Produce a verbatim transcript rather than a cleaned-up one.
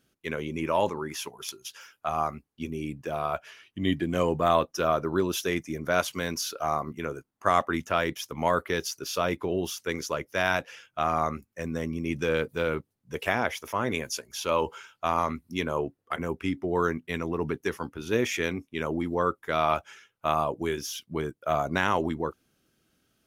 You know, you need all the resources. Um, you need uh, you need to know about uh, the real estate, the investments, um, you know, the property types, the markets, the cycles, things like that. Um, and then you need the the the cash, the financing. So, um, you know, I know people are in, in a little bit different position. You know, we work uh, uh, with with uh, now we work